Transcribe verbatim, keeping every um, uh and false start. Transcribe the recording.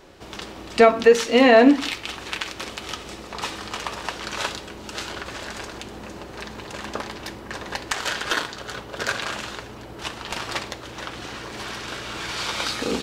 Dump this in.